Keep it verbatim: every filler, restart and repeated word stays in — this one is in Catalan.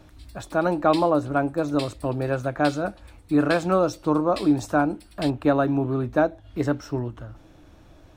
Estan en calma les branques de les palmeres de casa i res no destorba l'instant en què la immobilitat és absoluta.